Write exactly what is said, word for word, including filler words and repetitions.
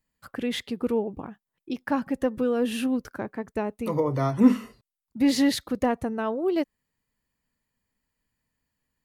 к крышке гроба. И как это было жутко, когда ты О, да. бежишь куда-то на улицу,